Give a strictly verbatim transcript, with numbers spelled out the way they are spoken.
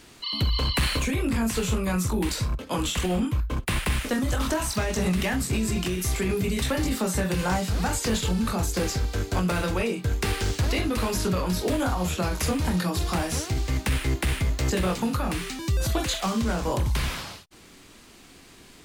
Streamen kannst du schon ganz gut. Und Strom? Damit auch das weiterhin ganz easy geht, streamen wir die vierundzwanzig sieben live, was der Strom kostet. Und by the way, den bekommst du bei uns ohne Aufschlag zum Einkaufspreis. Zipper punkt com. Switch on Rebel.